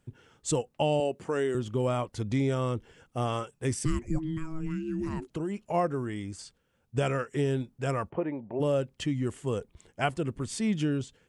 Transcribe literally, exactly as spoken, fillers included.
So all prayers go out to Dion. Uh, they said you have three arteries that are in that are putting blood to your foot. After the procedures,